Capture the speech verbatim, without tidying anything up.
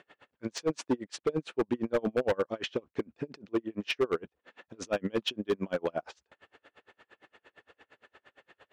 And since the expense will be no more, I shall contentedly insure it, as I mentioned in my last.